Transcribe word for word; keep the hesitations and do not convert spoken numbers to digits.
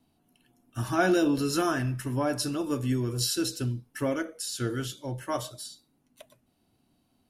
A high-level design provides an overview of a system, product, service, or process.